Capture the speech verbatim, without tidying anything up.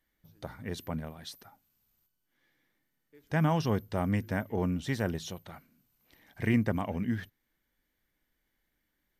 espanjalaista. Tämä osoittaa, mitä on sisällissota. Rintama on yhteen.